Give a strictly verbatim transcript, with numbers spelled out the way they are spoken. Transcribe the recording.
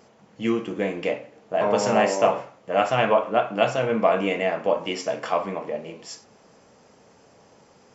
you to go and get like a personalized stuff. The last time I bought, last time I went Bali and then I bought this like carving of their names.